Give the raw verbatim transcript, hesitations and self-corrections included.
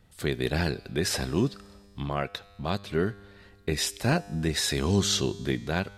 Federal de Salud, Mark Butler, está deseoso de dar